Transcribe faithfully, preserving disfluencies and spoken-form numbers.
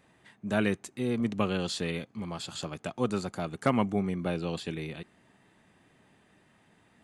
ד' מתברר שממש עכשיו הייתה עוד אזעקה וכמה בומים באזור שלי.